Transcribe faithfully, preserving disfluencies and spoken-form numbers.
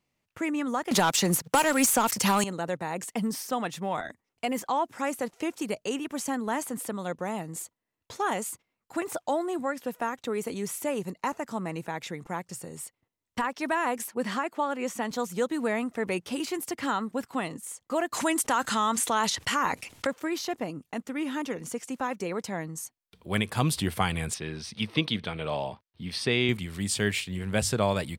premium luggage options, buttery soft Italian leather bags, and so much more. And is all priced at fifty to eighty percent less than similar brands. Plus, Quince only works with factories that use safe and ethical manufacturing practices. Pack your bags with high-quality essentials you'll be wearing for vacations to come with Quince. Go to quince.com slash pack for free shipping and three sixty-five day returns. When it comes to your finances, you think you've done it all. You've saved, you've researched, and you've invested all that you